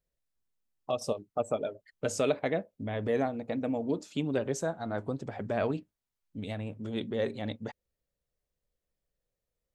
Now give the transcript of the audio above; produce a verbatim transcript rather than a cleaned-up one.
حصل حصل قوي. بس اقول لك حاجه، بعيد عن انك انت موجود، في مدرسه انا كنت بحبها قوي، يعني ب... ب... يعني